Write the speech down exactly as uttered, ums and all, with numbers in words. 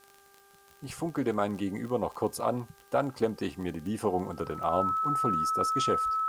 Ich funkelte meinen Gegenüber noch kurz an, dann klemmte ich mir die Lieferung unter den Arm und verließ das Geschäft.